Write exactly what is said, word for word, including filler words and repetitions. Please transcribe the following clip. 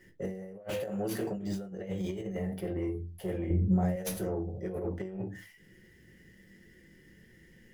É, eu acho que a música, como diz o André Rieu, né, aquele, aquele maestro europeu,